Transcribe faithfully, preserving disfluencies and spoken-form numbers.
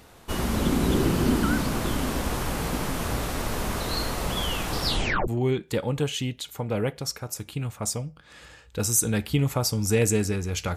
Wohl der Unterschied vom Director's Cut zur Kinofassung, dass es in der Kinofassung sehr, sehr, sehr, sehr stark